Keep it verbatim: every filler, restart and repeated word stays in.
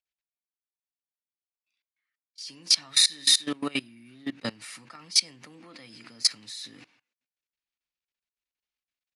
行桥市是位于日本福冈县东部的一个城市。